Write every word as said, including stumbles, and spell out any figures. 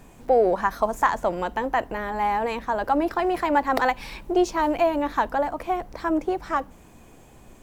ปู่ค่ะเขาสะสมมาตั้งแต่นานแล้วเลยค่ะแล้วก็ไม่ค่อยมีใครมาทำอะไรดิฉันเองอะค่ะก็เลยโอเคทำที่พัก